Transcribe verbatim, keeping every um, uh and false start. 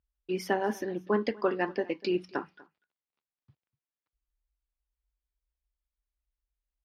Utilizadas en el puente colgante de Clifton.